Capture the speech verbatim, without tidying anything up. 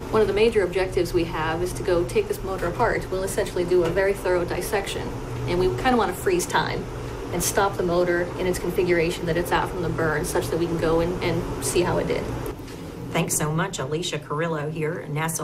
One of the major objectives we have is to go take this motor apart. We'll essentially do a very thorough dissection, and we kind of want to freeze time and stop the motor in its configuration that it's at from the burn, such that we can go and, and see how it did. Thanks so much. Alicia Carrillo here, NASA